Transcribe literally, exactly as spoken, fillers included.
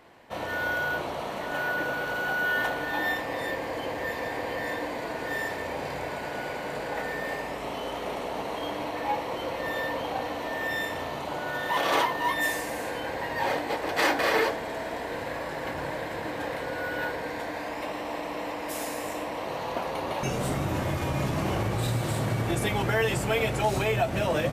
This thing will barely swing its own weight uphill, eh?